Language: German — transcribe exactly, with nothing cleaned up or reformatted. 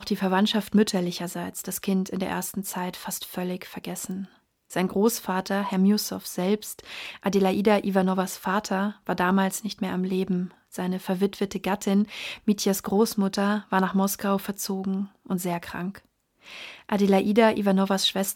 die Verwandtschaft mütterlicherseits das Kind in der ersten Zeit fast völlig vergessen. Sein Großvater, Herr Miussow selbst, Adelaida Ivanowas Vater, war damals nicht mehr am Leben. Seine verwitwete Gattin, Mitjas Großmutter, war nach Moskau verzogen und sehr krank. Adelaida Ivanowas Schwester